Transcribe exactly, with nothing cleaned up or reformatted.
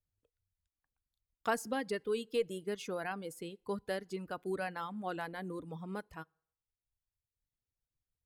قصبہ جتوئی کے دیگر شعراء میں سے کوہتر جن کا پورا نام مولانا نور محمد تھا